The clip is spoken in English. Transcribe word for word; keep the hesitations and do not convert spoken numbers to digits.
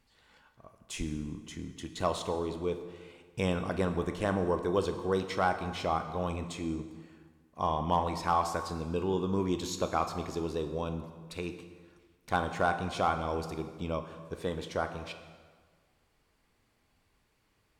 uh, to to to tell stories with. And again, with the camera work, there was a great tracking shot going into uh, Molly's house that's in the middle of the movie. It just stuck out to me because it was a one take kind of tracking shot, and I always think of, you know, the famous tracking shot.